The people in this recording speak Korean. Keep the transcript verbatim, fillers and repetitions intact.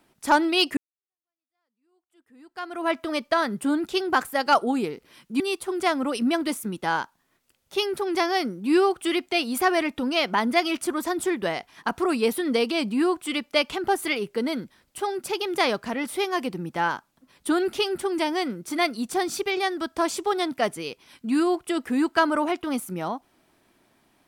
전 미 뉴욕주 교육감으로 활동했던 존 킹 박사가 오일 뉴욕 총장으로 임명됐습니다. 킹 총장은 뉴욕 주립대 이사회를 통해 만장일치로 선출돼 앞으로 예순네 개 뉴욕 주립대 캠퍼스를 이끄는 총책임자 역할을 수행하게 됩니다. 존 킹 총장은 지난 이천십일 년부터 십오 년까지 뉴욕주 교육감으로 활동했으며